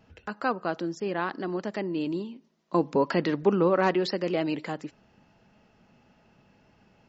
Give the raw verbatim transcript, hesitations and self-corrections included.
Akka abukaatuun seeraa namoota kanneenii obbo Kadir Bulloo raadiyoo sagalee Ameerikaatiif